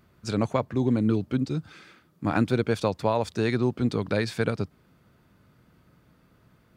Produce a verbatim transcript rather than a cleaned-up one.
Er zijn nog wat ploegen met nul punten. Maar Antwerpen heeft al twaalf tegendoelpunten. Ook dat is veruit het